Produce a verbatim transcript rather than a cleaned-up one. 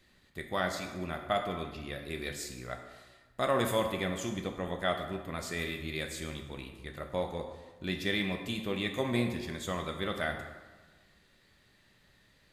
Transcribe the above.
è quasi una patologia eversiva. Parole forti che hanno subito provocato tutta una serie di reazioni politiche. Tra poco leggeremo titoli e commenti, ce ne sono davvero tanti.